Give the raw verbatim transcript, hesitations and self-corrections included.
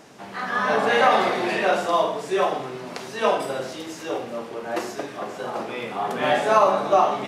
所以让我们读经的时候，不是用我们，不是用我们的心思、我们的魂来思考圣经，还是要读到里面。